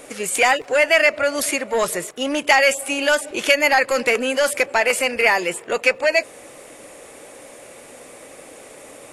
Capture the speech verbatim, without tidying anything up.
artificial puede reproducir voces, imitar estilos y generar contenidos que parecen reales, lo que puede